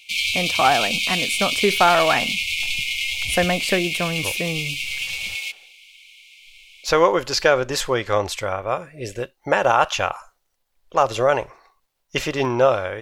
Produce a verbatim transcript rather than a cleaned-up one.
entirely, and it's not too far away. So make sure you join cool. soon. So what we've discovered this week on Strava is that Matt Archer loves running. If you didn't know,